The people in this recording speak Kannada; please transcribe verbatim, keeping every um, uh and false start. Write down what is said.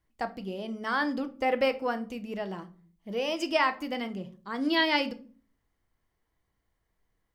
ತಪ್ಪಿಗೆ ನಾನ್ ದುಡ್ಡ್ ತೆರ್ಬೇಕು ಅಂತಿದೀರಲ್ಲ, ರೇಜಿಗೆ ಆಗ್ತಿದೆ ನಂಗೆ. ಅನ್ಯಾಯ ಇದು.